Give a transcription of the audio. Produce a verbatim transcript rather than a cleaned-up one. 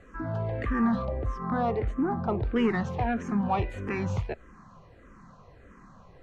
kind of spread. It's not complete. I still have some white space that